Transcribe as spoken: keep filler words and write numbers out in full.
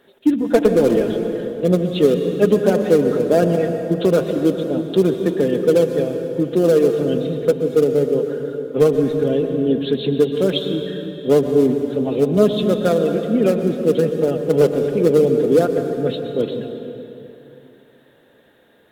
w kilku kategoriach, mianowicie edukacja i wychowanie, kultura fizyczna, turystyka i ekologia, kultura i ochrona dziedzictwa kulturowego, rozwój przedsiębiorczości, rozwój samorządności lokalnej i rozwój społeczeństwa obywatelskiego, wolontariatu, aktywności społecznej.